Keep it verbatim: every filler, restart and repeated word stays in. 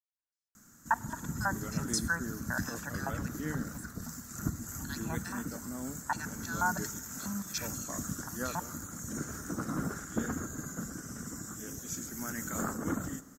It's free for undergraduate students. I have a job in together. Yeah, this is the money called